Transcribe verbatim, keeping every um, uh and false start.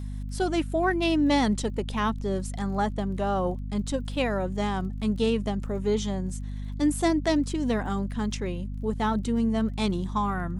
So they four-named men took the captives and let them go, and took care of them, and gave them provisions, and sent them to their own country, without doing them any harm.